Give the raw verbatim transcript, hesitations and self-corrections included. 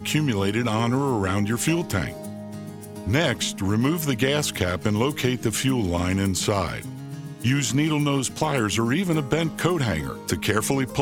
accumulated on or around your fuel tank. Next, remove the gas cap and locate the fuel line inside. Use needle nose pliers or even a bent coat hanger to carefully pull